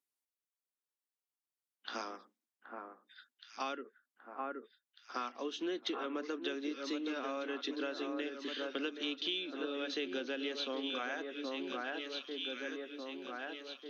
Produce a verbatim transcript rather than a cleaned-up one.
हाँ हाँ और और हाँ उसने मतलब जगजीत सिंह और चित्रा सिंह ने मतलब एक ही वैसे गजल या सॉन्ग गाया सॉन्ग गाया गजल या सॉन्ग गाया